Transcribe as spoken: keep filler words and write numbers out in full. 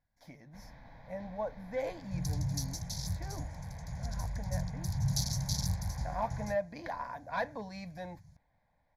kids and what they even do too. Now, how can that be? Now, how can that be? I, I believed in